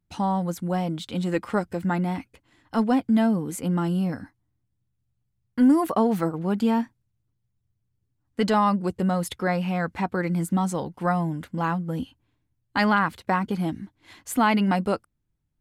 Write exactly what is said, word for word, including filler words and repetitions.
paw was wedged into the crook of my neck, a wet nose in my ear. "Move over, would ya?" The dog with the most gray hair peppered in his muzzle groaned loudly. I laughed back at him, sliding my book